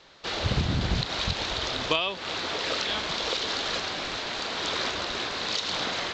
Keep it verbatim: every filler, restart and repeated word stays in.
Bo?